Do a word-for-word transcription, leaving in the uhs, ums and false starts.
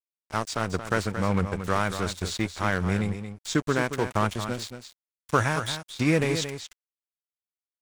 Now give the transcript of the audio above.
outside the present moment that drives us to seek higher meaning, supernatural consciousness? Perhaps D N A